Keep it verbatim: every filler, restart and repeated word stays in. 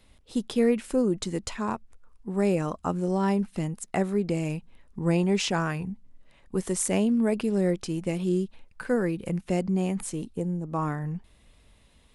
He carried food to the top rail of the line fence every day, rain or shine, with the same regularity that he curried and fed Nancy in the barn.